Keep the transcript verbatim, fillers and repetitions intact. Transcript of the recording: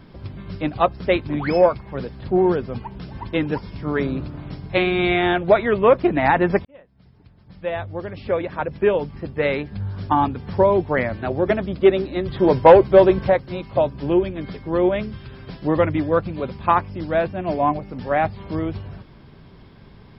in upstate New York for the tourism industry. And what you're looking at is a kit that we're going to show you how to build today on the program. Now, we're going to be getting into a boat building technique called gluing and screwing. We're going to be working with epoxy resin along with some brass screws.